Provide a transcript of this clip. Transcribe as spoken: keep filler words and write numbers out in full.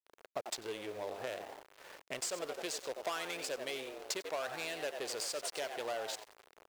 up to the U M O head. And some of the physical findings that may tip our hand that there's a subscapularis